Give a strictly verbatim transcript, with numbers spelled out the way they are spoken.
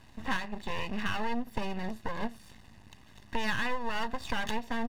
packaging. How insane is this? But yeah, I love the strawberry scents.